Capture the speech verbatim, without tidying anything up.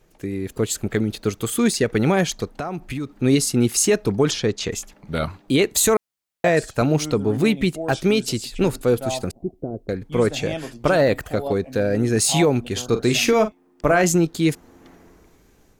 и в творческом комьюнити тоже тусуюсь, я понимаю, что там пьют, ну, если не все, то большая часть. Да. И это все к тому, чтобы выпить, отметить, ну, в твоем случае, там, спектакль, прочее, проект какой-то, не знаю, съемки, что-то еще, праздники.